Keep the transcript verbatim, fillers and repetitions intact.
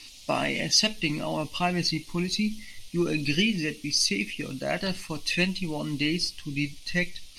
By accepting our privacy policy, you agree that we save your data for twenty-one days to detect